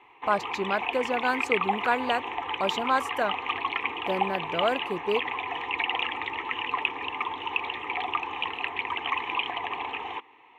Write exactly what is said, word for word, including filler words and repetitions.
पाश्चिमात्य जगान सोदून काडल्यात अशें वाचतां तेन्ना दर खेपे